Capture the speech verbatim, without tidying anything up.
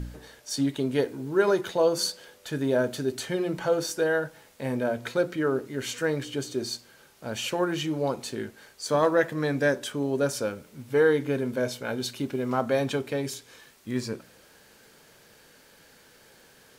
So you can get really close to the uh, to the tuning post there and uh, clip your your strings just as uh, short as you want to. So I recommend that tool. That's a very good investment. I just keep it in my banjo case, use it